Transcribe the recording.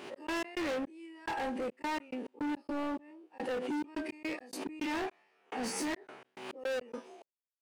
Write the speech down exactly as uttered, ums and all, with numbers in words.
cae rendida ante Karin, una joven atractiva que aspira a ser modelo.